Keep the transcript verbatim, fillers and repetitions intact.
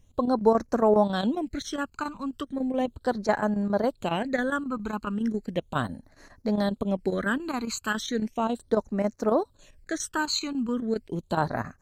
Pengebor terowongan mempersiapkan untuk memulai pekerjaan mereka dalam beberapa minggu ke depan dengan pengeboran dari stasiun Five Dock Metro ke stasiun Burwood Utara.